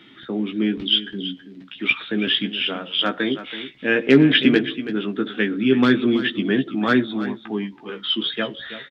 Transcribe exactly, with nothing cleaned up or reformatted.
são os meses que, que os recém-nascidos já, já têm. É um investimento da Junta de Freguesia, mais um investimento, mais um apoio social